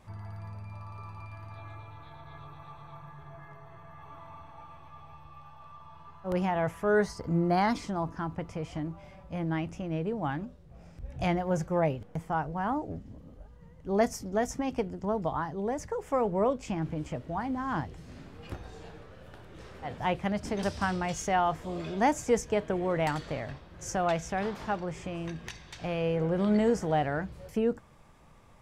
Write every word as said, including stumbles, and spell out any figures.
We had our first national competition in nineteen eighty-one, and it was great. I thought, well, let's, let's make it global. Let's go for a world championship. Why not? I kind of took it upon myself, let's just get the word out there. So I started publishing a little newsletter. A few